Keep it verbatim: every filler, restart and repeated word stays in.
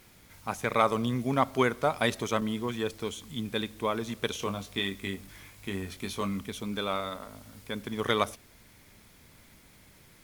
ha cerrado ninguna puerta a estos amigos y a estos intelectuales y personas que, que, que, que, son, que, son de la, que han tenido relación.